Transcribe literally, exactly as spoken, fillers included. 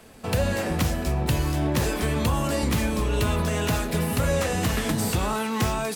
Every morning you love me like a friend. Sunrise